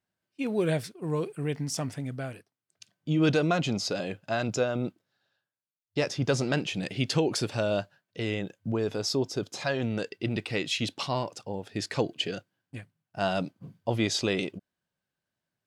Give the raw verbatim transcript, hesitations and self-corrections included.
he would have wrote, written something about it. You would imagine so, and um, yet he doesn't mention it. He talks of her in with a sort of tone that indicates she's part of his culture. Yeah. Um, obviously,